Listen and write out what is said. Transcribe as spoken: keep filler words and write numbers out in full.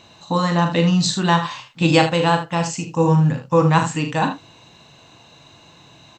de la península que ya pega casi con, con África.